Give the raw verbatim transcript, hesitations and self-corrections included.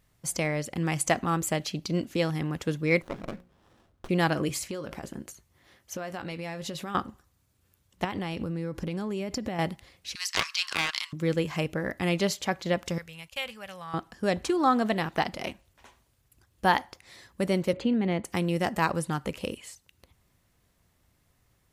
stairs, and my stepmom said she didn't feel him, which was weird. Do not at least feel the presence. So I thought maybe I was just wrong. That night when we were putting Aaliyah to bed, she was acting odd and really hyper, and I just chucked it up to her being a kid who had a long, who had too long of a nap that day. But within fifteen minutes, I knew that that was not the case.